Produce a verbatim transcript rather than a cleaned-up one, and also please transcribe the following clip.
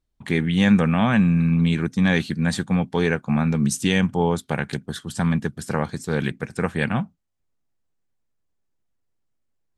que viendo, ¿no? En mi rutina de gimnasio cómo puedo ir acomodando mis tiempos para que pues justamente pues trabaje esto de la hipertrofia, ¿no?